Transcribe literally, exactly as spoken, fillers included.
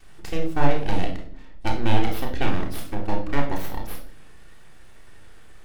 Tinfoil egg that made its appearance for good purposes.